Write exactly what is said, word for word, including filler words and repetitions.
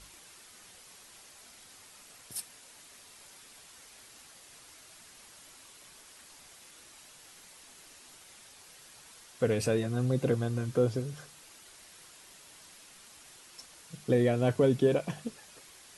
Pero esa Diana es muy tremenda, entonces le gana a cualquiera.